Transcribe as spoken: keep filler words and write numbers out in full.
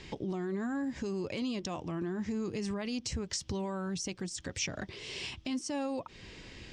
learner, who any adult learner who is ready to explore sacred scripture. And so